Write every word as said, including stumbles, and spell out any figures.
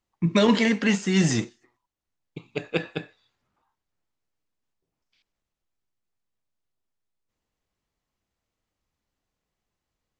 Não que ele precise.